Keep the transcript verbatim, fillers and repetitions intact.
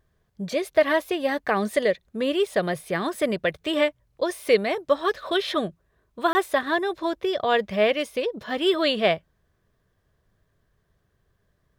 जिस तरह से यह काउंसलर मेरी समस्याओं से निपटती है उससे मैं बहुत खुश हूँ। वह सहानुभूति और धैर्य से भरी हुई है।